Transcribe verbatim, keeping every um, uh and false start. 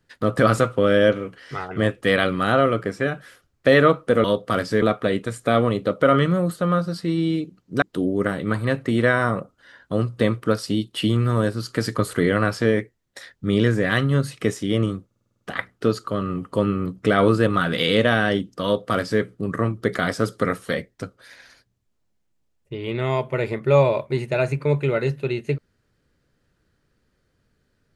no te vas a poder Ah, no. meter al mar o lo que sea, pero, pero parece que la playita está bonita, pero a mí me gusta más así la altura, imagínate ir a, a un templo así chino, de esos que se construyeron hace miles de años y que siguen intactos con, con clavos de madera y todo, parece un rompecabezas perfecto. Sí, no, por ejemplo, visitar así como que lugares turísticos